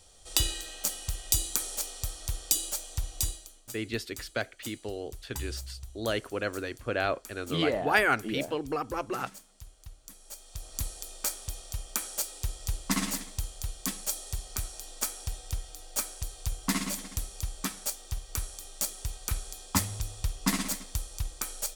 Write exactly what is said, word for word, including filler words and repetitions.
They just expect people to just like whatever they put out, and then they're yeah, like, why aren't people yeah. blah, blah, blah.